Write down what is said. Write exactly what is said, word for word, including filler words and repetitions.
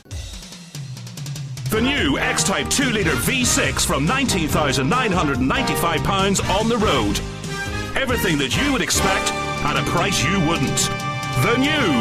The new X-Type two litre V six from nineteen thousand nine hundred ninety-five pounds on the road. Everything that you would expect at a price you wouldn't. The new